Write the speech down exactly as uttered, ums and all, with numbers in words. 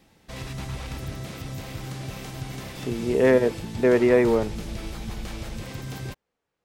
Sí, eh, debería igual.